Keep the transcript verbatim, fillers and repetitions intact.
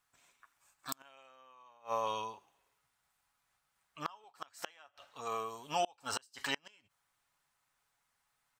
на окнах стоят, ну, окна застеклены.